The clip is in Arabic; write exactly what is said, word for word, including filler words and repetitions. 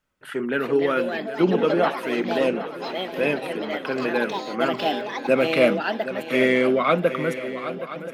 في ميلانو هو ميلانو هو ال الduomo ده الduomo ده بيقع بيقع في في ميلانو، ميلانو، فاهم، فاهم، في في مكان ميلانو، ميلانو، ده تمام، مكانه، ده ده مكانه. مكانه، آآ وعندك مثلًا